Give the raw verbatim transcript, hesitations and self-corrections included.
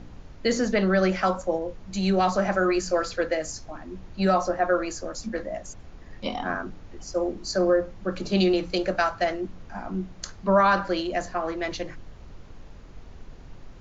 this has been really helpful. Do you also have a resource for this one? Do you also have a resource for this? Yeah. Um, so so we're we're continuing to think about then um, broadly, as Holly mentioned,